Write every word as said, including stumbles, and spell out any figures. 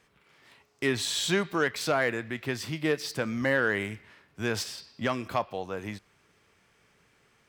is super excited because he gets to marry this young couple that he's